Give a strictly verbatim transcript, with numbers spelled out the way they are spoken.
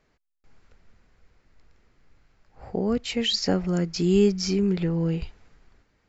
хочешь завладеть землей